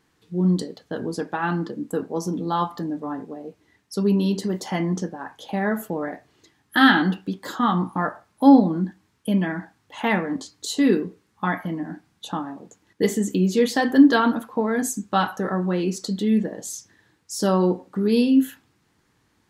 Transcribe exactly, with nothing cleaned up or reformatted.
wounded, that was abandoned, that wasn't loved in the right way. So we need to attend to that, care for it, and become our own inner parent to our inner child. This is easier said than done, of course, but there are ways to do this. So grieve,